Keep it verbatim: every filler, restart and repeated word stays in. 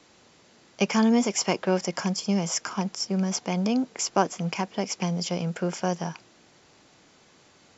economists expect growth to continue as consumer spending exports and capital expenditure improve further